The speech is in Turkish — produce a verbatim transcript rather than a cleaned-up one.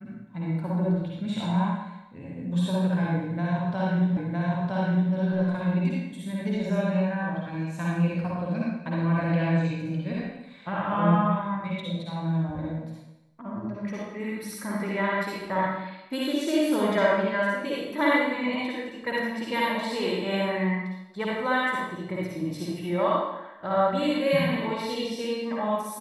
Hani kabul edilmiş ama eee, bu sefer de kaybettiler. Hatta büyüklediler. Hatta büyükleri de kaybedip üstüne bir de ceza verenler var. Hani sen geri kapladın. Hani madem gelmeyecektin gibi. Onu A! yapmaya çalışanlar var. Evet. Anladım, çok büyük bir sıkıntı gerçekten. Peki şeyi soracağım biraz, bir de İtalya'da benim en çok dikkatimi çeken o şey, emm, yapılar çok dikkatimi çekiyor. Aaa, bir de hani o şehir şehrinin ortasında